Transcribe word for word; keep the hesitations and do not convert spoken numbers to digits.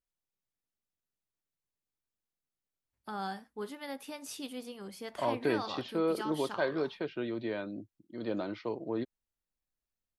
呃，我这边的天气最近有些太哦，对，热了，骑就比车如果太较少热，了。确实有点有点难受。我